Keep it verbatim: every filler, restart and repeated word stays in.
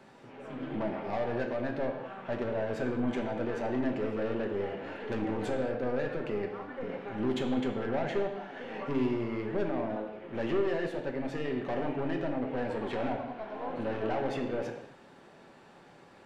Bueno, ahora ya con esto hay que agradecerle mucho a Natalia Salinas, que ella es la, que, la impulsora de todo esto, que lucha mucho por el barrio. Y bueno, la lluvia, eso hasta que no sea el cordón cuneta no lo pueden solucionar. El agua siempre va a ser